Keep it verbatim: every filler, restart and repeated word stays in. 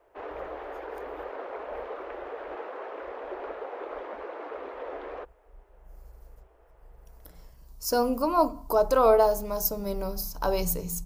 Son como cuatro horas más o menos a veces.